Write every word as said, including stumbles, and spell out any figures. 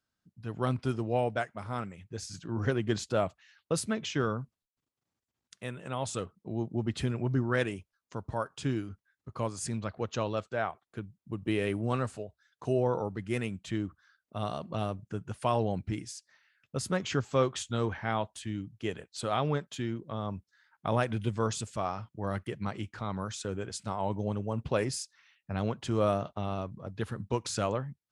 to run through the wall back behind me. This is really good stuff. Let's make sure. And, and also we'll, we'll be tuning, we'll be ready for part two, because it seems like what y'all left out could, would be a wonderful core or beginning to uh, uh, the, the follow-on piece. Let's make sure folks know how to get it. So I went to, um, I like to diversify where I get my e-commerce so that it's not all going to one place. And I went to a, a, a different bookseller,